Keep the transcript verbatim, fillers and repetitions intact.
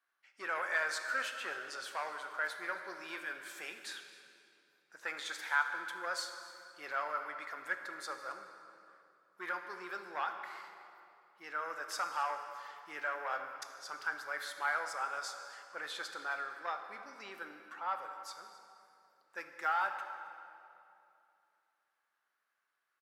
You know, as Christians, as followers of Christ, we don't believe in fate, that things just happen to us, you know, and we become victims of them. We don't believe in luck, you know, that somehow, you know, um, sometimes life smiles on us, but it's just a matter of luck. We believe in providence, huh? That God